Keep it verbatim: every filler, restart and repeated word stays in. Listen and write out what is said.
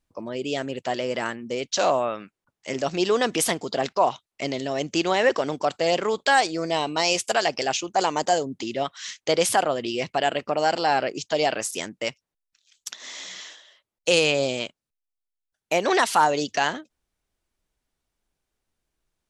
como diría Mirta Legrand. De hecho, el dos mil uno empieza en Cutralcó, en el noventa y nueve, con un corte de ruta y una maestra a la que la yuta la mata de un tiro, Teresa Rodríguez, para recordar la historia reciente. Eh, en una fábrica,